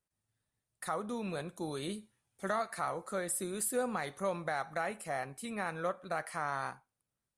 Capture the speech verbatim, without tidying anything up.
เขาดูเหมือนกุ๋ยเพราะเขาเคยซื้อเสื้อไหมพรมแบบไร้แขนที่งานลดราคา